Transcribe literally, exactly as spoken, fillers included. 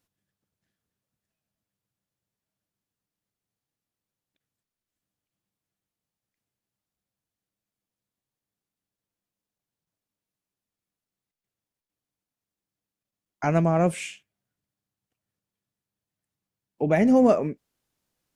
انا ما اعرفش. وبعدين هو